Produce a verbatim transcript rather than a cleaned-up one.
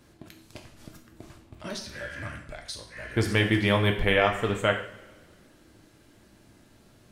I still have nine packs already. Because maybe the only payoff for the fact